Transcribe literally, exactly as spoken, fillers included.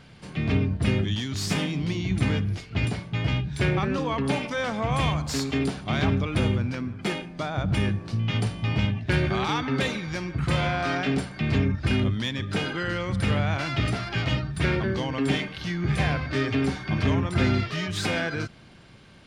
You seen me with. I know I broke their hearts. I after loving them bit by bit. I made them cry. Many poor girls cry. I'm gonna make you happy. I'm gonna make you satisfied.